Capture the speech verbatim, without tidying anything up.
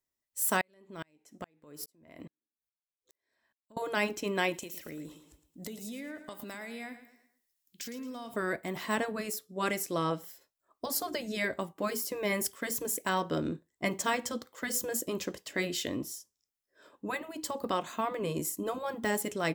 Silent Night by Boyz two Men. Oh, nineteen ninety-three, the year of Maria, Dream Lover, and Hathaway's What Is Love. Also the year of Boyz two Men's Christmas album, entitled Christmas Interpretations. When we talk about harmonies, no one does it like